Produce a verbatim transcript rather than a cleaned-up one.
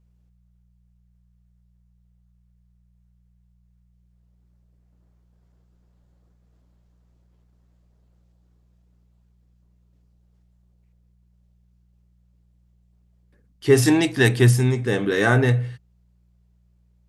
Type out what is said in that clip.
Kesinlikle, kesinlikle Emre. Yani